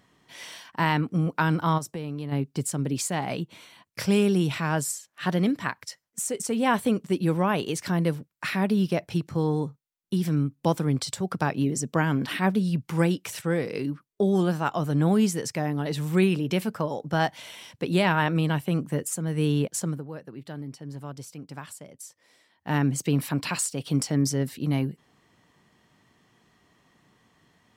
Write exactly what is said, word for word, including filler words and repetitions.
Um, and ours being, you know, did somebody say, clearly has had an impact. So, so yeah, I think that you're right. It's kind of, how do you get people even bothering to talk about you as a brand? How do you break through all of that other noise that's going on? It's really difficult. But but yeah, I mean, I think that some of the some of the work that we've done in terms of our distinctive assets um, has been fantastic in terms of, you know,